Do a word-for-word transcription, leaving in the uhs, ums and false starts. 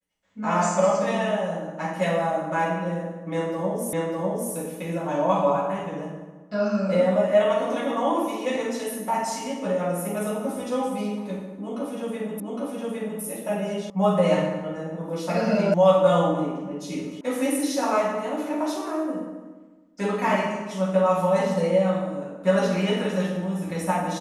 A Nossa, sim. própria aquela Marília Mendonça Mendonça, que fez a maior live, né, Aham. ela era uma cantora que eu não ouvia, eu tinha simpatia por ela, assim, mas eu nunca fui de ouvir, porque eu nunca fui de ouvir muito nunca fui de ouvir muito sertanejo moderno, né, eu gostava daquele Aham. modão mesmo, antigo. Eu fui assistir a live dela e fiquei apaixonada, pelo carisma, pela voz dela, pelas letras das músicas, sabe,